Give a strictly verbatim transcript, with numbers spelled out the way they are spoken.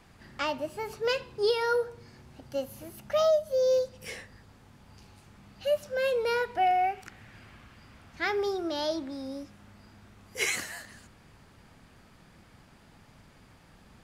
Uh, this is Matthew. This is Crazy. Here's my number. Call me maybe.